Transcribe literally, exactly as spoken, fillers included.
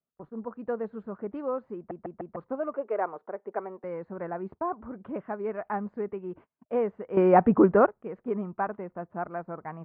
pues un poquito de sus objetivos y, y, y pues todo lo que queramos prácticamente sobre la avispa, porque Javier Anzuetegui es eh, apicultor, que es quien imparte estas charlas organizadas